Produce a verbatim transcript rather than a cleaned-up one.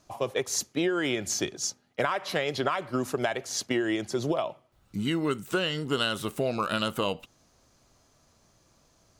of experiences. And I changed and I grew from that experience as well. You would think that as a former N F L